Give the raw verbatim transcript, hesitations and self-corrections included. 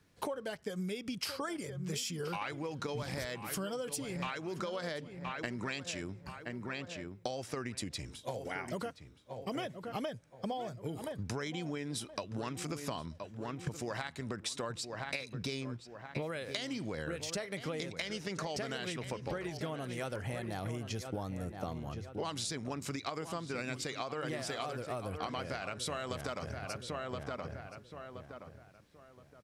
quarterback that may be traded this year. I will go ahead for another team. I will go ahead and grant you and grant you all thirty-two teams. Oh wow. Okay. I'm in. Okay. I'm in. I'm all in. I'm in. Brady wins uh, one for the thumb. Uh, one before Hackenberg starts a game well, Rich, anywhere. Rich, technically, in anything called the National Football. Brady's going on the other hand now. He just won the thumb one. Well, I'm just saying one for the other thumb. Did I not say other? I didn't say other. Other. Oh, my bad. I'm sorry I left that out. I'm sorry I left that out. I'm sorry I left that out.